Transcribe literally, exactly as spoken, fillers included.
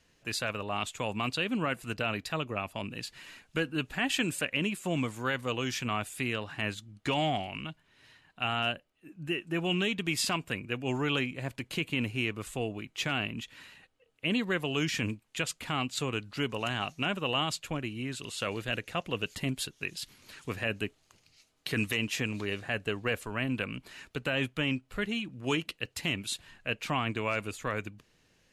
this over the last twelve months. I even wrote for the Daily Telegraph on this. But the passion for any form of revolution, I feel, has gone. Uh, th- there will need to be something that will really have to kick in here before we change. Any revolution just can't sort of dribble out. And over the last twenty years or so, we've had a couple of attempts at this. We've had the convention, we've had the referendum, but they've been pretty weak attempts at trying to overthrow the